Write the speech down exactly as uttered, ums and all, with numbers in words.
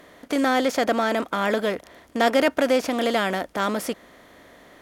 നാല് ശതമാനം ആളുകൾ നഗരപ്രദേശങ്ങളിലാണ് താമസിക്കുന്നത്.